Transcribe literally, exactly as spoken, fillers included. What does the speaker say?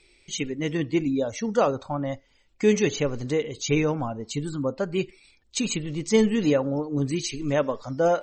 Chibi Nedun Dilia, Shukra Tone, Gunjo Cheva, Cheo Mare, Chidu Motadi, Chichi Zenzulia, Munzi Meba Kanda,